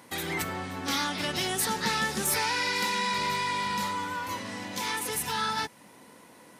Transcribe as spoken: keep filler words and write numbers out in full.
Agradeço ao Pai do Céu.